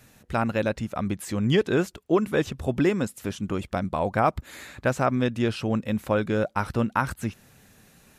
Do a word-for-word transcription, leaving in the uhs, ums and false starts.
Plan relativ ambitioniert ist und welche Probleme es zwischendurch beim Bau gab, das haben wir dir schon in Folge achtundachtzig